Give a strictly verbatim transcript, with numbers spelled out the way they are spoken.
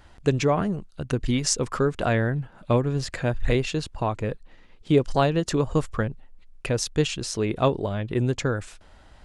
Then drawing the piece of curved iron out of his capacious pocket, he applied it to a hoofprint conspicuously outlined in the turf.